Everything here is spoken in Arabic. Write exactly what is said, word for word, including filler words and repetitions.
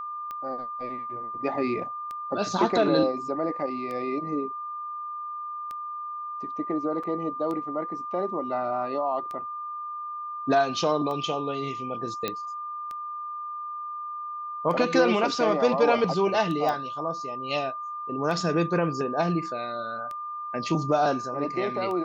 ايوه دي حقيقة. طب بس حتى تفتكر ال... الزمالك هي- هينهي تفتكر الزمالك هينهي الدوري في المركز الثالث ولا هيقع اكتر؟ لا ان شاء الله، ان شاء الله ينهي في المركز الثالث. هو يا كده رب كده يوصل المنافسه ما تاني بين او اول بيراميدز حتى والاهلي صعب. يعني خلاص، يعني هي المنافسه ما بين بيراميدز والاهلي، فهنشوف بقى انا الزمالك اتضايقت هيعمل ايه. قوي